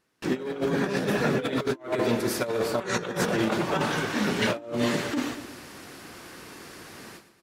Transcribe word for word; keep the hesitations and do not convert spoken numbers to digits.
You always have really good marketing to sell if something that's free. Um,